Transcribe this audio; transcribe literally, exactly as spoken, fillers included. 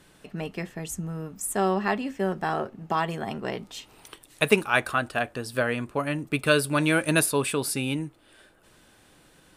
make your first move. So how do you feel about body language? I think eye contact is very important because when you're in a social scene,